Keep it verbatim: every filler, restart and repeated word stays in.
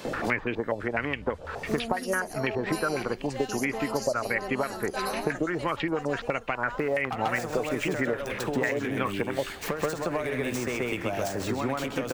meses de confinamiento. España necesita del repunte turístico para reactivarse. El turismo ha sido nuestra panacea en momentos difíciles y a él nos tenemos...